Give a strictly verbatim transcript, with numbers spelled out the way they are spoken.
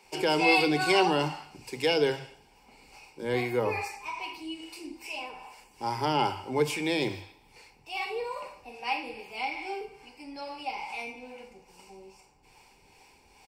This guy moving the camera together. There you go. First epic YouTube channel. Uh-huh. And what's your name? Daniel. And my name is Andrew. You can know me at Andrew the Book Boys.